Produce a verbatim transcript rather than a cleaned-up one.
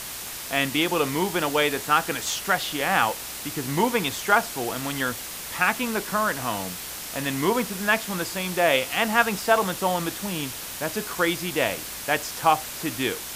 and be able to move in a way that's not going to stress you out, because moving is stressful. And when you're packing the current home and then moving to the next one the same day and having settlements all in between, that's a crazy day. That's tough to do.